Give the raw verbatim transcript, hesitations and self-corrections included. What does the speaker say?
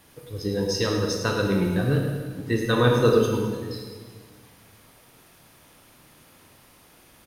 residencial d'estada limitada des de març de dos mil tres.